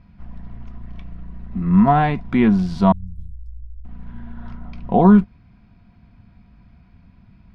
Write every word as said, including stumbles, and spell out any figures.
Might be a zombie. Or